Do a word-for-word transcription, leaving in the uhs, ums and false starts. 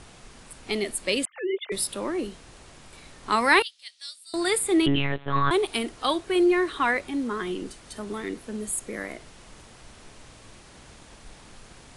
And it's based on a true story. All right, get those listening ears on and open your heart and mind to learn from the Spirit.